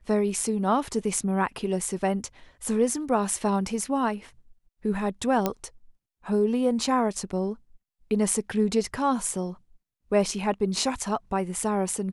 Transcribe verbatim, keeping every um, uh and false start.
Very soon after this miraculous event, Sarizimbras found his wife, who had dwelt, holy and charitable, in a secluded castle, where she had been shut up by the Saracen